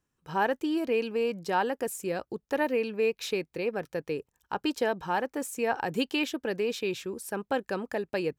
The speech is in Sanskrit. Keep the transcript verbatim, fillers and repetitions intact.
भारतीय रेल्वे जालकस्य उत्तररेल्वे क्षेत्रे वर्तते, अपि च भारतस्य अधिकेषु प्रदेशेषु सम्पर्कं कल्पयति।